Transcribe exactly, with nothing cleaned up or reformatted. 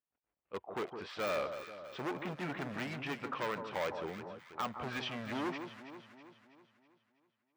equipped to serve. So what we can do, we can rejig the current title and position your